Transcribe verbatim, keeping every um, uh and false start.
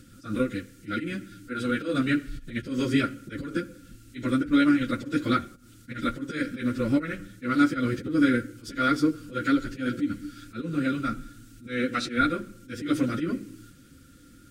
San Roque y la línea, pero sobre todo también en estos dos días de corte, importantes problemas en el transporte escolar, en el transporte de nuestros jóvenes que van hacia los institutos de José Cadalso o de Carlos Castilla del Pino, alumnos y alumnas de bachillerato, de ciclo formativo,